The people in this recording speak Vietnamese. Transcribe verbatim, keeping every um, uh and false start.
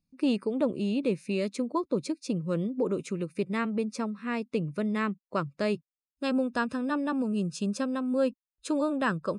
Kỳ cũng đồng ý để phía Trung Quốc tổ chức chỉnh huấn bộ đội chủ lực Việt Nam bên trong hai tỉnh Vân Nam, Quảng Tây. Ngày tám tháng năm năm một nghìn chín trăm năm mươi, Trung ương Đảng Cộng